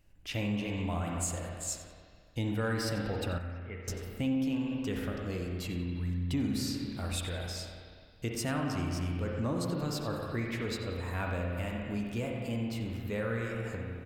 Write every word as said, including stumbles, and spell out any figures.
Changing mindsets. In very simple terms, it's thinking differently to reduce our stress. It sounds easy, but most of us are creatures of habit, and we get into very